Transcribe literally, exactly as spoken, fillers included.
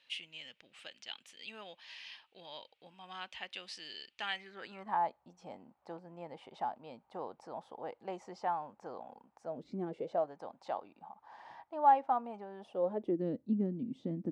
训练的部分这样子。因为我我我妈妈她就是当然就是说，因为她以前就是念的学校里面就有这种所谓类似像这种这种新娘学校的这种教育哈。另外一方面就是说，她觉得一个女生的